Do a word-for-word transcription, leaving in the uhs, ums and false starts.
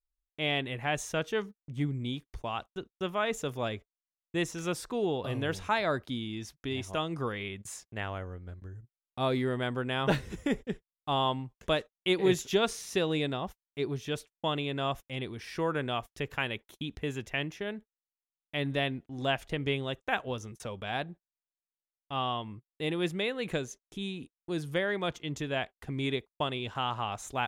And it has such a unique plot th- device of like, this is a school and oh. there's hierarchies based now, on grades. Now I remember. Oh, you remember now? um, but it was it's... just silly enough. It was just funny enough, and it was short enough to kind of keep his attention, and then left him being like, that wasn't so bad. Um, and it was mainly because he was very much into that comedic, funny, haha, slapstick